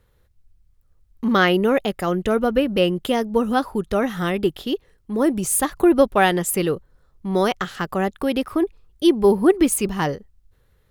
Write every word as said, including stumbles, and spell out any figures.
Minor একাউণ্টৰ বাবে বেংকে আগবঢ়োৱা সুতৰ হাৰ দেখি মই বিশ্বাস কৰিব পৰা নাছিলো। মই আশা কৰাতকৈ দেখোন ই বহুত বেছি ভাল।